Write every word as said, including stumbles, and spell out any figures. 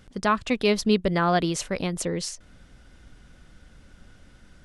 The doctor gives me banalities for answers.